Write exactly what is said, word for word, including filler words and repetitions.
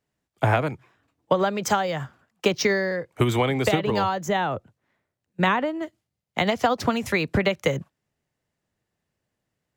I haven't. Well, let me tell you. Get your Who's winning the betting Super Bowl? Odds out. Madden N F L twenty-three predicted